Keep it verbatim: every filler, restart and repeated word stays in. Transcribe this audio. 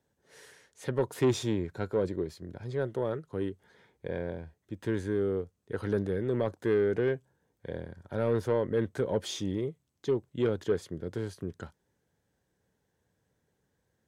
새벽 세 시 가까워지고 있습니다. 한 시간 동안 거의 에, 비틀즈에 관련된 음악들을 에, 아나운서 멘트 없이 쭉 이어드렸습니다. 어떠셨습니까?